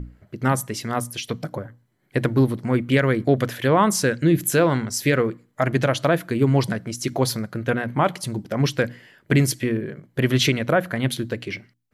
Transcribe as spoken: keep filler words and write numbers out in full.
пятнадцатый-семнадцатый, что-то такое. Это был вот мой первый опыт фриланса. Ну и в целом сферу арбитраж трафика, ее можно отнести косвенно к интернет-маркетингу, потому что, в принципе, привлечение трафика, они абсолютно такие же.